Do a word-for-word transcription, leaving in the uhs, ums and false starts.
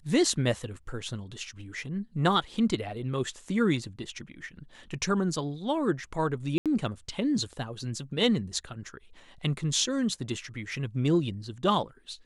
This method of personal distribution, not hinted at in most theories of distribution, determines a large part of the income of tens of thousands of men in this country, and concerns the distribution of millions of dollars.